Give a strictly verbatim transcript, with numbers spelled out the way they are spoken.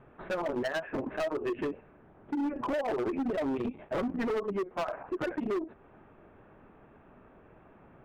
on national television, give me a call or email me, and I'm going to get over your product.